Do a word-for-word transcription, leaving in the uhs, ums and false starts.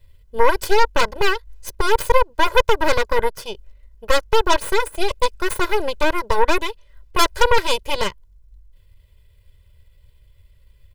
ମୋ ଝିଅ ପଦ୍ମା ସ୍ପୋର୍ଟସରେ ବହୁତ ଭଲ କରୁଛି। ଗତ ବର୍ଷ ସେ ଏକଶହ ମିଟର ଦୌଡ଼ରେ ପ୍ରଥମ ହେଇଥିଲା।